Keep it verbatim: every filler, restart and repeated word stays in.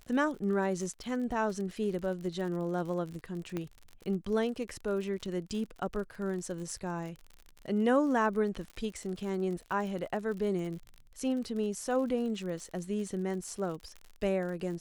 The mountain rises ten thousand feet above the general level of the country, in blank exposure to the deep upper currents of the sky, and no labyrinth of peaks and canyons I had ever been in seemed to me so dangerous as these immense slopes, bare against